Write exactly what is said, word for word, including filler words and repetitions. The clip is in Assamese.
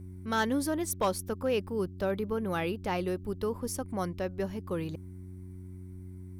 মানুহজনে স্পষ্টকৈ একো উত্তৰ দিব নোৱাৰি তাইলৈ পুতৌসূচক মন্তব্যহে কৰিলে